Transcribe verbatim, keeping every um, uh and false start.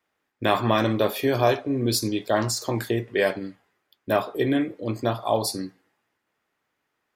Nach meinem Dafürhalten müssen wir ganz konkret werden, nach innen und nach außen.